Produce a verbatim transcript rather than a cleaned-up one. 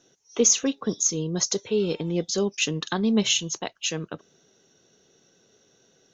This frequency must appear in the absorption and emission spectrum of